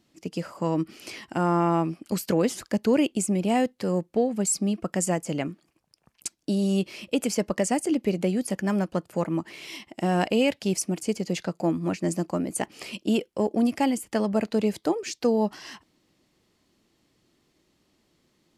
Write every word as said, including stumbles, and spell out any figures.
таких э, устройств, которые измеряют по восьми показателям. И эти все показатели передаются к нам на платформу эй ар киев смарт сити точка ком, можно ознакомиться. И уникальность этой лаборатории в том, что